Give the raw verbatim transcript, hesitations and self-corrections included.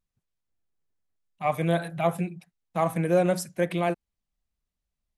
تعرف ان تعرف ان تعرف ان ده نفس التراك اللي انا عايز